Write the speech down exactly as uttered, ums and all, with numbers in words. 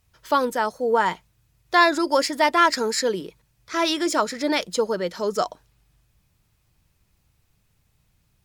放在户外，但如果是在大城市里，它一个小时之内就会被偷走。